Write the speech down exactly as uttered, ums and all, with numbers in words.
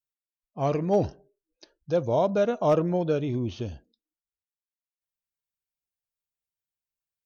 Armo. Det var bare Armo der i huset.